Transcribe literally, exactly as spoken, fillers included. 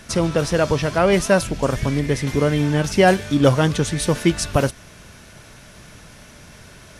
sea un tercer apoyacabezas, su correspondiente cinturón inercial y los ganchos ISOFIX para